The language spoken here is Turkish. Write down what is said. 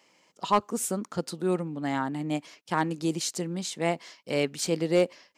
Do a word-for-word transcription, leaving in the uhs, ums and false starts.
Haklısın, katılıyorum buna yani. Hani kendi geliştirmiş ve e, bir şeyleri